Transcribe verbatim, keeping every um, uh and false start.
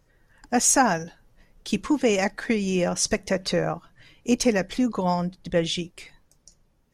La salle, qui pouvait accueillir spectateurs, était la plus grande de Belgique.